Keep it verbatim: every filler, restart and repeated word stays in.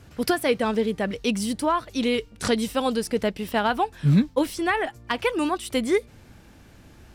Pour toi, ça a été un véritable exutoire. Il est très différent de ce que tu as pu faire avant. Mmh. Au final, à quel moment tu t'es dit